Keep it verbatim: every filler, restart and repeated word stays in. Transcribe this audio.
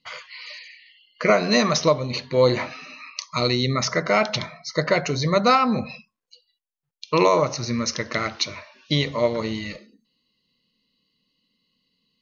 Kralj nema slobodnih polja, ali ima skakača. Skakač uzima damu. Lovac uzima skakača. I ovo je